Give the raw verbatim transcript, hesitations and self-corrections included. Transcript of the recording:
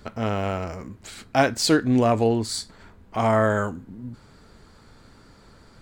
uh, at certain levels are